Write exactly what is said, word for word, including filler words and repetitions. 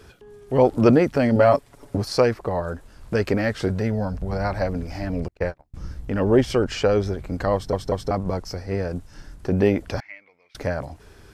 Well, the neat thing about with Safeguard, they can actually deworm without having to handle the cattle. You know, research shows that it can cost us five bucks a head to de to handle those cattle.